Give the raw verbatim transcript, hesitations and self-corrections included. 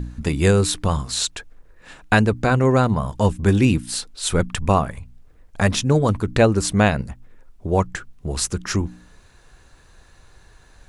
The years passed, and the panorama of beliefs swept by, and no one could tell this man what was the truth.